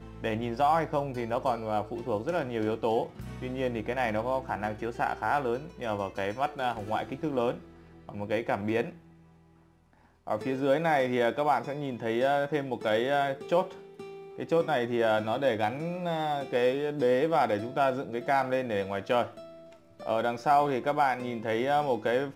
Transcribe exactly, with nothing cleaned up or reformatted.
Để nhìn rõ hay không thì nó còn phụ thuộc rất là nhiều yếu tố. Tuy nhiên thì cái này nó có khả năng chiếu xạ khá lớn nhờ vào cái mắt hồng ngoại kích thước lớn và một cái cảm biến. Ở phía dưới này thì các bạn sẽ nhìn thấy thêm một cái chốt. Cái chốt này thì nó để gắn cái đế và để chúng ta dựng cái cam lên để ngoài trời. Ở đằng sau thì các bạn nhìn thấy một cái